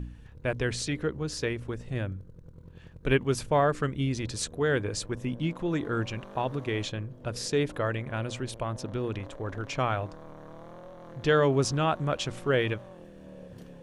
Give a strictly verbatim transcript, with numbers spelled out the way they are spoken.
that their secret was safe with him. But it was far from easy to square this with the equally urgent obligation of safeguarding Anna's responsibility toward her child. Darrow was not much afraid of